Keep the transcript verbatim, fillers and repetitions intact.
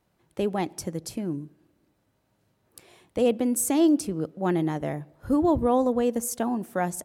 They went to the tomb. They had been saying to one another, "Who will roll away the stone for us